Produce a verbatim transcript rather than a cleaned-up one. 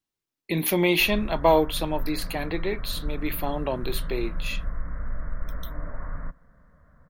Information about some of these candidates may be found on this page.